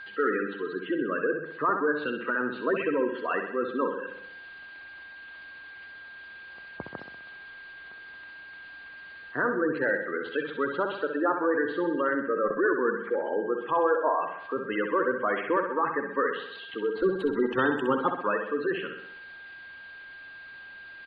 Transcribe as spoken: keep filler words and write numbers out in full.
Experience was accumulated, progress in translational flight was noted. Handling characteristics were such that the operator soon learned that a rearward fall with power off could be averted by short rocket bursts to assist his return to an upright position.